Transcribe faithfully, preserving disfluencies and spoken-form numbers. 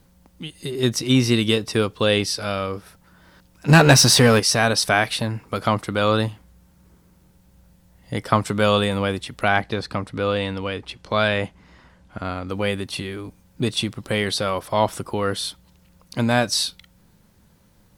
it's easy to get to a place of not necessarily satisfaction, but comfortability. A comfortability in the way that you practice, comfortability in the way that you play, uh, the way that you that you prepare yourself off the course, and that's